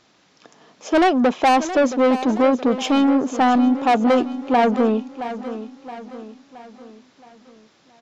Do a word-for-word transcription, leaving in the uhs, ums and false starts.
Select the fastest way to go to Cheng San Public Library.